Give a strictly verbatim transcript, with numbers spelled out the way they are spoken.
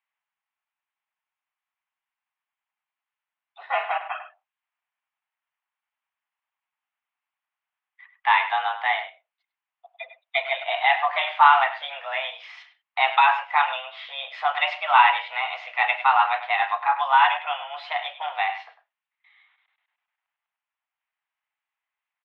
Tá, então anota aí. É, que ele- é porque ele fala que em inglês é basicamente. São três pilares, né? Esse cara ele falava que era vocabulário, pronúncia e conversa.